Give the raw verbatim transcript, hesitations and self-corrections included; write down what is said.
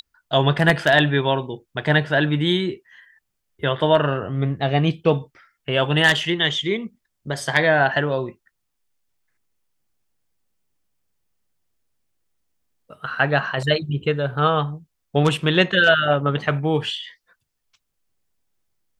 او مكانك في قلبي برضه، مكانك في قلبي دي يعتبر من اغاني التوب. هي اغنيه عشرين عشرين، بس حاجه حلوه قوي. حاجه حزيني كده ها، ومش من اللي انت ما بتحبوش.